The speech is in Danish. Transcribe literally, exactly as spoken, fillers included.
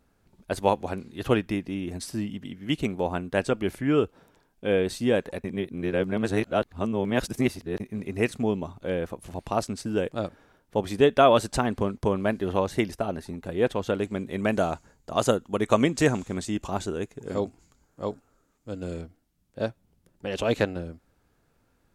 altså hvor, hvor han, jeg tror det er det, hans tid i, i Viking, hvor han, da han så bliver fyret, øh, siger, at, at nærmest han noget mere en, en hets mod mig øh, fra, fra pressens side af. Ja. For at sige, det, der er jo også et tegn på en, på en mand, det er jo så også helt i starten af sin karriere, trods alt ikke, men en mand, der, der også, hvor det kom ind til ham, kan man sige, presset, ikke? Jo, jo, men øh, ja, men jeg tror ikke, han, øh,